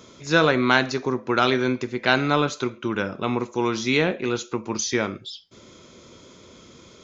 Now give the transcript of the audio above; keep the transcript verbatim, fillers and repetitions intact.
Utilitza la imatge corporal identificant-ne l'estructura, la morfologia i les proporcions.